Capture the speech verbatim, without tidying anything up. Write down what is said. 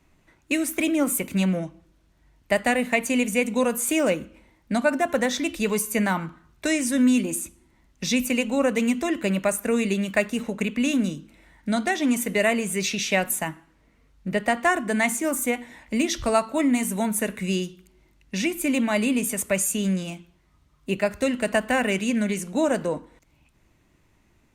и устремился к нему. Татары хотели взять город силой, но когда подошли к его стенам, то изумились. Жители города не только не построили никаких укреплений, но даже не собирались защищаться. До татар доносился лишь колокольный звон церквей. Жители молились о спасении. И как только татары ринулись к городу,